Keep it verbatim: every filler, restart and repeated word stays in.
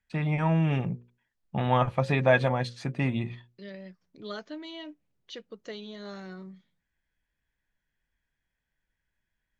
seria um, uma facilidade a mais que você teria. É, lá também é, tipo, tem a,